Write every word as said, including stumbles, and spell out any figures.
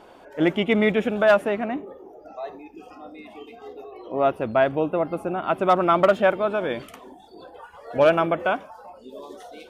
এলে কি কি মিউটেশন ভাই আছে এখানে? ভাই মিউটেশন আমি সঠিক বলতে পারবো না। ও আচ্ছা ভাই বলতে পারতেছে না। আচ্ছা ভাই আপনার নাম্বারটা শেয়ার করা যাবে? বলেন নাম্বারটা।